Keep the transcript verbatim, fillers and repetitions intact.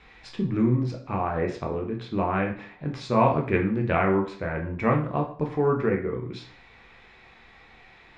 Mister Bloom's eyes followed its line and saw again the Dyeworks van drawn up before Drago's.